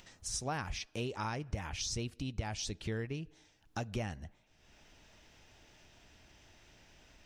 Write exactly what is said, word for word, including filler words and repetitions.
slash AI dash safety dash security. Again,